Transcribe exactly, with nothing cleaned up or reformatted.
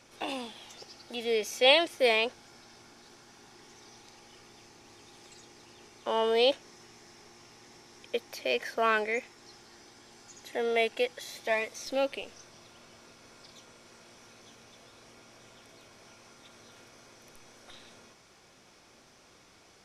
You do the same thing, only it takes longer to make it start smoking.